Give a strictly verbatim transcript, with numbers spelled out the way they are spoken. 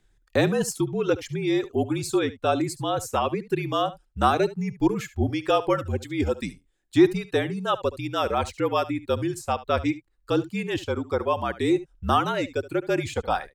M S સુબ્બુલક્ષ્મીએ ઓગણીસો એકતાલીસમાં સાવિત્રીમાં નારદની પુરુષ ભૂમિકા પણ ભજવી હતી, જેથી તેણીના પતિના રાષ્ટ્રવાદી તમિલ સાપ્તાહિક કલ્કીને શરૂ કરવા માટે નાણાં એકત્ર કરી શકાય.